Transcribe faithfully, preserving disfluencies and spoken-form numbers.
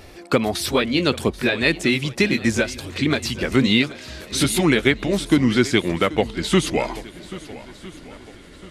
Comment soigner notre planète et éviter les désastres climatiques à venir? Ce sont les réponses que nous essaierons d'apporter ce soir.